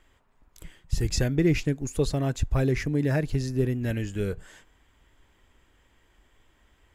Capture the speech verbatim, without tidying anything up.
seksen bir yaşındaki usta sanatçı paylaşımıyla herkesi derinden üzdü.